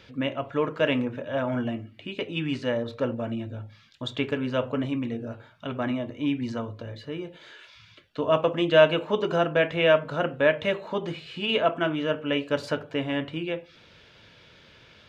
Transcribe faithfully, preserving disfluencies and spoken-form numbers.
में अपलोड करेंगे ऑनलाइन, ठीक है। ई वीज़ा है उसका अल्बानिया का, और स्टिकर वीज़ा आपको नहीं मिलेगा, अल्बानिया का ई वीज़ा होता है, सही है। तो आप अपनी जाके खुद घर बैठे आप घर बैठे खुद ही अपना वीज़ा अप्लाई कर सकते हैं, ठीक है।